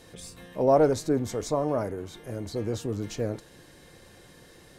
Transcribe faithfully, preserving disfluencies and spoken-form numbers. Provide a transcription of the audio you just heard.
A lot of the students are songwriters, and so this was a chance